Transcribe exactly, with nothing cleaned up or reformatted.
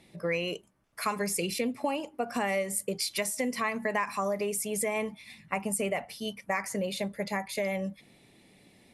great conversation point because it's just in time for that holiday season. I can say that peak vaccination protection